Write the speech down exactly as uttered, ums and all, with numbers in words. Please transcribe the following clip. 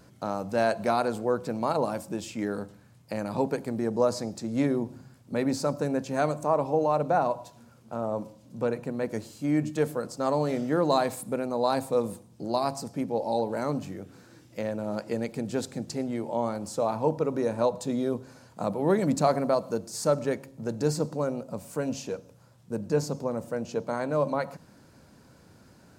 uh, that God has worked in my life this year, and I hope it can be a blessing to you. Maybe something that you haven't thought a whole lot about, um, but it can make a huge difference, not only in your life, but in the life of lots of people all around you. And uh, and it can just continue on. So I hope it'll be a help to you. Uh, but we're going to be talking about the subject, the discipline of friendship. The discipline of friendship. And I know it might